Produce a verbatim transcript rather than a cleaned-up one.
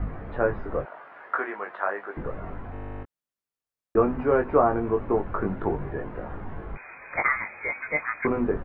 잘 쓰거나 그림을 잘 그리거나 연주할 줄 아는 것도 큰 도움이 된다. 보는데